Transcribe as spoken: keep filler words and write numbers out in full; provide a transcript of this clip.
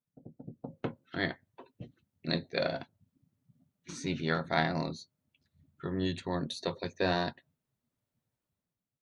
yeah, like the C V R files from uTorrent, stuff like that.